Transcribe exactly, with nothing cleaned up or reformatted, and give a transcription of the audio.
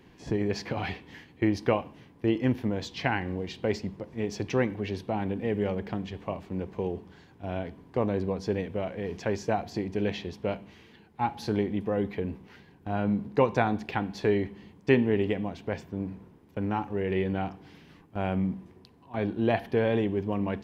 See this guy who's got the infamous Chang, which basically it's a drink which is banned in every other country apart from Nepal. Uh, God knows what's in it, but it tastes absolutely delicious, but absolutely broken. Um, got down to camp two, didn't really get much better than, than that really, in that um, I left early with one of my